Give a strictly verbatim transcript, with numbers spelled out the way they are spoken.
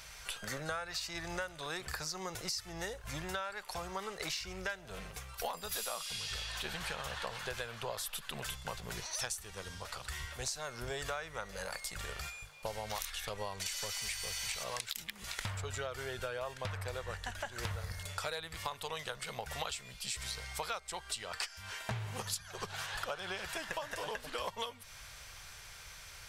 Gülnare şiirinden dolayı kızımın ismini Gülnare koymanın eşiğinden döndüm. O anda dede aklıma geldi. Dedim ki tamam, dedenin duası tuttu mu tutmadı mı bir test edelim bakalım. Mesela Rüveyda'yı ben merak ediyorum. Babama kitabı almış, bakmış bakmış ağlamış. Çocuğa Rüveyda'yı almadık, hele bak Rüveyda. Kareli bir pantolon gelmiş ama kumaşı müthiş güzel. Fakat çok ciyak. Kareli etek pantolon falan olan.